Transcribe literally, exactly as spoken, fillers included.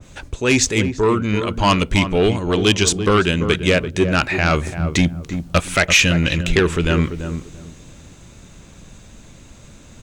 placed a burden upon the people, a religious burden, but yet did not have deep affection and care for them.